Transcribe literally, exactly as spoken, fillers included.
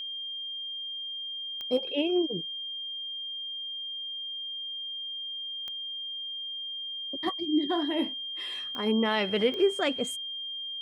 It is. I know. I know, but it is like a